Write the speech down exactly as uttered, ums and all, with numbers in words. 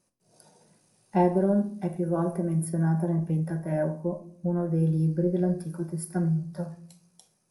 Ebron è più volte menzionata nel Pentateuco, uno dei libri dell'Antico Testamento.